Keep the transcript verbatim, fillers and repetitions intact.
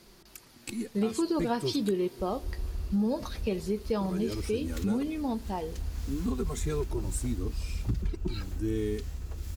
Les photographies de l'époque montrent qu'elles étaient en effet monumentales. No demasiado conocidos de